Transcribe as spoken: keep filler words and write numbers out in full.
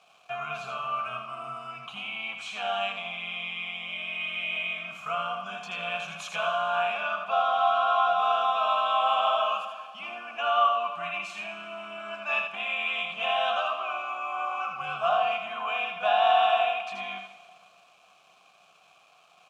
Arizona moon keeps shining from the desert sky above. You know pretty soon that big yellow moon will hide your way back to